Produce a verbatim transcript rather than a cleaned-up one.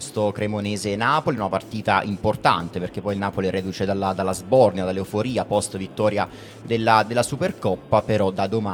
questo Cremonese-Napoli, una partita importante perché poi il Napoli reduce dalla, dalla sbornia, dall'euforia post vittoria della, della Supercoppa, però da domani